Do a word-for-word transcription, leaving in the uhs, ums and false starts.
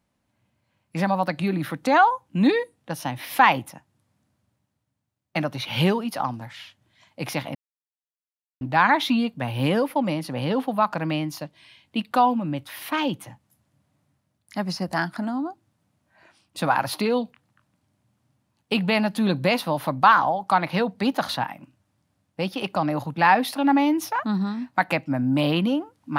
Ik zeg maar, wat ik jullie vertel nu, dat zijn feiten. En dat is heel iets anders. Ik zeg, en daar zie ik bij heel veel mensen, bij heel veel wakkere mensen, die komen met feiten. Hebben ze het aangenomen? Ze waren stil. Ik ben natuurlijk best wel verbaal, kan ik heel pittig zijn. Weet je, ik kan heel goed luisteren naar mensen, uh-huh. maar ik heb mijn mening.